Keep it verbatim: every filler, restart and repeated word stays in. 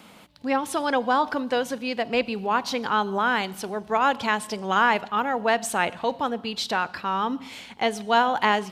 We also want to welcome those of you that may be watching online. So we're broadcasting live on our website, hope on the beach dot com, as well as